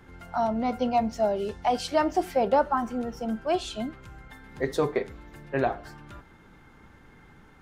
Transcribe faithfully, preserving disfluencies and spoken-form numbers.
Um, nothing, I'm sorry. Actually, I'm so fed up answering the same question. It's okay. Relax.